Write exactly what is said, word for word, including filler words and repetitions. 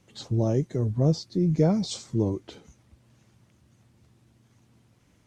It's like a rusty gas float.